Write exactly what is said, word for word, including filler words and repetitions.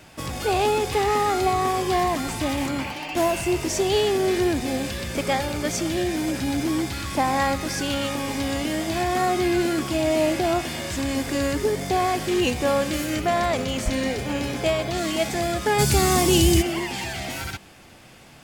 目からやせファーストシングルセカンドシングルサードシングルあるけど作った人沼に住んでるやつばかり